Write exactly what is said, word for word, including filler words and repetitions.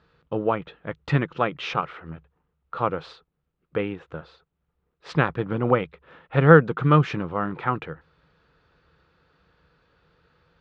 A white, actinic light shot from it, caught us, bathed us. Snap had been awake, had heard the commotion of our encounter.